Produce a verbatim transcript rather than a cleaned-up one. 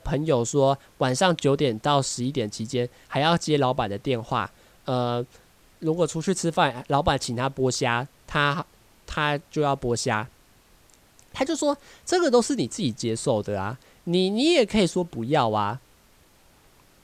朋友说晚上九点到十一点期间还要接老板的电话，呃，如果出去吃饭，老板请他剥虾，他他就要剥虾，他就说这个都是你自己接受的啊，你你也可以说不要啊。